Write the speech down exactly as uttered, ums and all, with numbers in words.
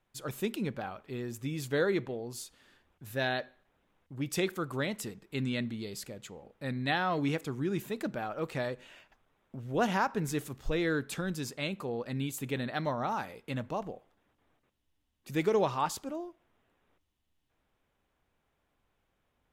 are thinking about is these variables that we take for granted in the N B A schedule. And now we have to really think about, okay, what happens if a player turns his ankle and needs to get an M R I in a bubble? Do they go to a hospital?